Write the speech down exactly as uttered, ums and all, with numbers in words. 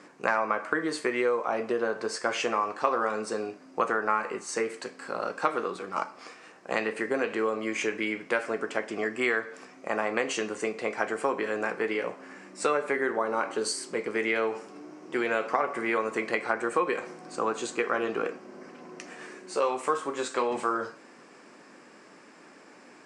Now in my previous video I did a discussion on color runs and whether or not it's safe to uh, cover those or not. And if you're going to do them, you should be definitely protecting your gear, and I mentioned the Think Tank Hydrophobia in that video. So I figured why not just make a video doing a product review on the Think Tank Hydrophobia. So let's just get right into it. So first we'll just go over